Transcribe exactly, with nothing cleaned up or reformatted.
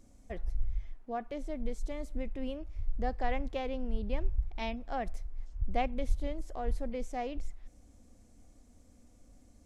Earth. What is the distance between the current carrying medium and Earth? That distance also decides